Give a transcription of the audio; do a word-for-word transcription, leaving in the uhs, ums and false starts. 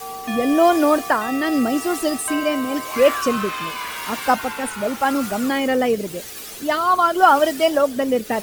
ಎಲ್ಲೋ ನೋಡ್ತಾ ನನ್ ಮೈಸೂರ್ ಸಿಲ್ಕ್ ಸೀರೆ ಮೇಲ್ ಕೇಕ್ ಚೆಲ್ಬಿಟ್ಲು. ಅಕ್ಕಪಕ್ಕ ಸ್ವಲ್ಪನೂ ಗಮನ ಇರಲ್ಲ ಇವ್ರಿಗೆ. ಯಾವಾಗ್ಲೂ ಅವ್ರದ್ದೇ ಲೋಕದಲ್ಲಿರ್ತಾರೆ.